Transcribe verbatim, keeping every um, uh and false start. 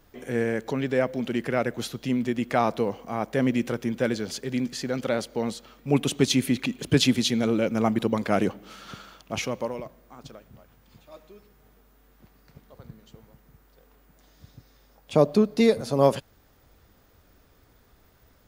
eh, con l'idea appunto di creare questo team dedicato a temi di threat intelligence e di incident response molto specifici, specifici nel, nell'ambito bancario. Lascio la parola. Ah, ce l'hai. Vai. Ciao a tutti. Ciao a tutti, sono